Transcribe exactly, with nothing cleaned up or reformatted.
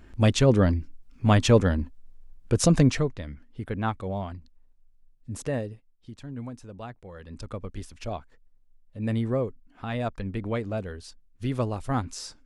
My children, my children. But something choked him. He could not go on. Instead, he turned and went to the blackboard and took up a piece of chalk. And then he wrote, high up in big white letters, Viva la France!